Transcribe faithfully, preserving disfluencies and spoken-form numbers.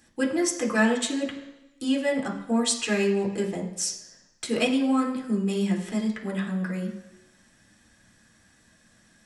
Witness the gratitude even a poor stray will evince to anyone who may have fed it when hungry.